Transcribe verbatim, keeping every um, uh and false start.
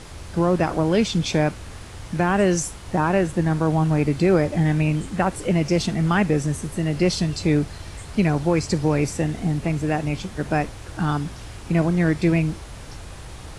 grow that relationship, that is that is the number one way to do it. And I mean, that's in addition, in my business, it's in addition to, you know, voice to voice and, and things of that nature. But, um, you know, when you're doing